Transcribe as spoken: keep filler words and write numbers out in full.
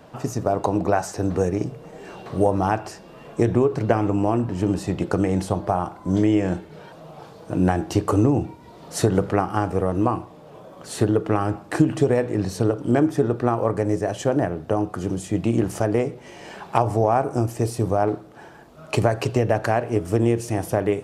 Festivals comme Glastonbury, WOMAD et d'autres dans le monde, je me suis dit que mais ils ne sont pas mieux nantis que nous sur le plan environnement, sur le plan culturel, même sur le plan organisationnel. Donc je me suis dit qu'il fallait avoir un festival qui va quitter Dakar et venir s'installer